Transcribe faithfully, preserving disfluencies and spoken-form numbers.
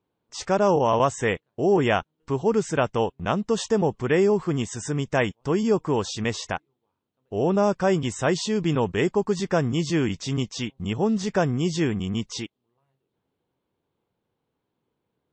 力を合わせ、王やプホルスらと何としてもプレーオフに進みたいと意欲を示した。オーナー会議最終日の米国時間にじゅういちにち、日本時間にじゅうににち。